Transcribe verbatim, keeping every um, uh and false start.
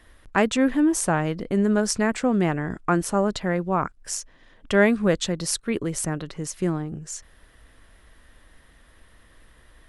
I drew him aside in the most natural manner on solitary walks, during which I discreetly sounded his feelings.